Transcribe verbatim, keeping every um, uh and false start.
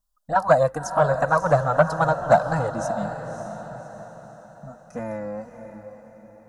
Ya aku nggak yakin spoiler karena aku udah nonton, cuman aku nggak nah ya di sini. Oke.